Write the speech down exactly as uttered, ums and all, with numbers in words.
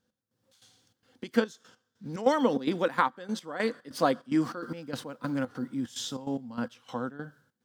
Because normally what happens, right? It's like, you hurt me, guess what? I'm going to hurt you so much harder.